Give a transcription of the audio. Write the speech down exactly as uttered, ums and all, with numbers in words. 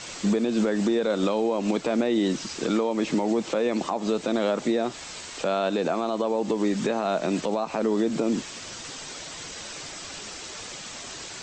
بنسبة كبيرة اللي هو متميز، اللي هو مش موجود في اي محافظة تانية غير فيها. فللأمانة ده برضه بيديها انطباع حلو جدا.